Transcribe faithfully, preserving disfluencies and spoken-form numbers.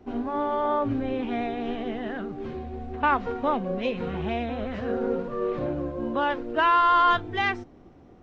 Mama may have, Papa may have, but God bless